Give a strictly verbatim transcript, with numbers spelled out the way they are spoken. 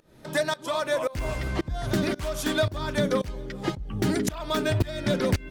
Then I draw it up. Because she love it up.